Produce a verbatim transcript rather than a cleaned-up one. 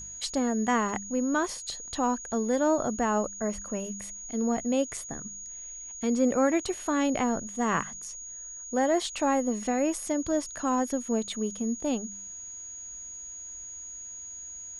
understand that, we must talk a little about earthquakes and what makes them. And in order to find out that, let us try the very simplest cause of which we can think.